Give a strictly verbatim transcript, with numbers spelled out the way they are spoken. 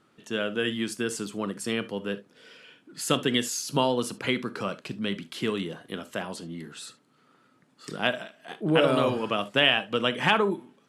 Uh, they use this as one example that something as small as a paper cut could maybe kill you in a thousand years. So I, I, well, I don't know about that, but like, how do